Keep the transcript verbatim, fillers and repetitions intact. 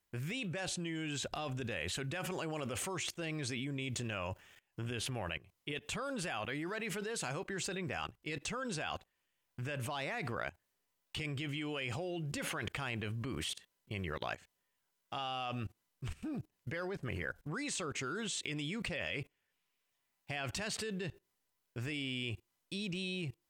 the best news of the day. So definitely one of the first things that you need to know this morning. It turns out, are you ready for this? I hope you're sitting down. It turns out that Viagra can give you a whole different kind of boost in your life. Um, bear with me here. Researchers in the U K have tested the E D